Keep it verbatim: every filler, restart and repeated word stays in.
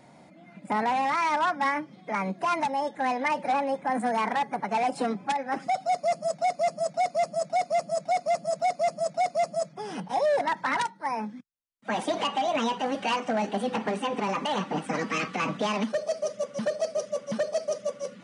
Solo que va de boba, planteándome ahí con el maestro y con su garrote para que le eche un polvo. ¡Ey, va para pues! Pues sí, Caterina, ya te voy a traer tu vueltecita por el centro de Las Vegas, pero solo para plantearme.